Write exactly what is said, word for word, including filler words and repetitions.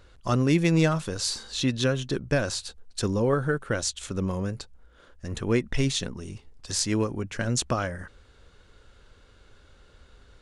On leaving the office, she judged it best to lower her crest for the moment and to wait patiently to see what would transpire.